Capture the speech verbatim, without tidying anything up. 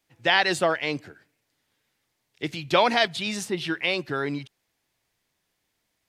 that is our anchor. If you don't have Jesus as your anchor and you